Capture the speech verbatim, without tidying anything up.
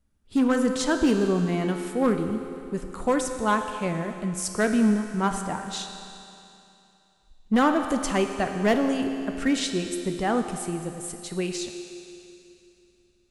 He was a chubby little man of forty, with coarse black hair and scrubby mustache. Not of the type that readily appreciates the delicacies of a situation.